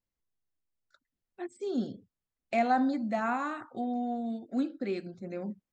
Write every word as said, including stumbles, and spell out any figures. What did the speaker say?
Assim, ela me dá o, o emprego, entendeu?